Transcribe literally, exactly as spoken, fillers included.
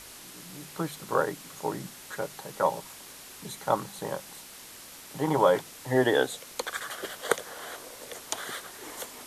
you push the brake before you try to take off. Just common sense. But anyway, here it is.